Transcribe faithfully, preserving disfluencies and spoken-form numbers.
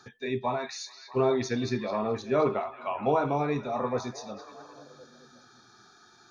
et ei paneks kunagi selliseid jalanõusid jalga. Ka moemaalid arvasid seda.